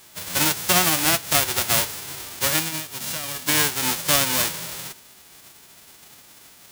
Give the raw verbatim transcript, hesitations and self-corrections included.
And the sun on that side of the house, we're ending it with sour beers in the sun, like